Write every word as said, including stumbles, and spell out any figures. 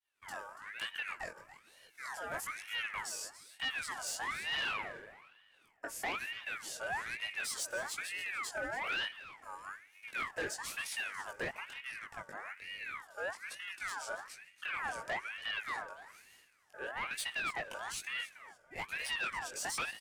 O fato de ser de assistência de